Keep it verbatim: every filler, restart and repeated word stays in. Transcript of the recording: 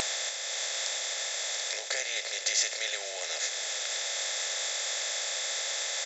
Ну гореть мне десять миллионов.